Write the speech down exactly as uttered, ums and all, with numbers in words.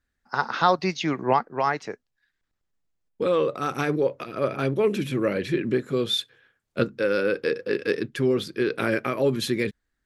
How did you write, write it? Well, I, I, I wanted to write it because uh, uh, towards, uh, I, I obviously get